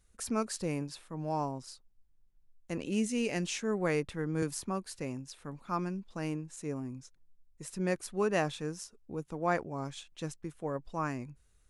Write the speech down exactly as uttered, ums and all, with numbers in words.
Smoke stains from walls. An easy and sure way to remove smoke stains from common plain ceilings is to mix wood ashes with the whitewash just before applying.